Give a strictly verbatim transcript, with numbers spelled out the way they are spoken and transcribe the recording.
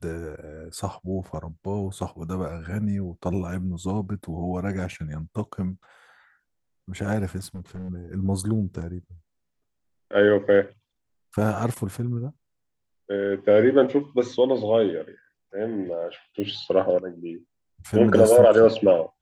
آه، صاحبه فرباه، وصاحبه ده بقى غني وطلع ابنه ضابط وهو راجع عشان ينتقم. مش عارف اسم الفيلم إيه. المظلوم تقريبا. ايوه فاهم. فعارفه الفيلم ده. آه، تقريبا شفت بس وانا صغير يعني، فاهم، ما شفتوش الصراحه وانا كبير. الفيلم ممكن ده ادور اصلا عليه واسمعه.